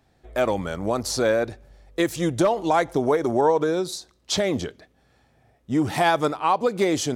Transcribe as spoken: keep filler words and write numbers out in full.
Edelman once said, "If you don't like the way the world is, change it. You have an obligation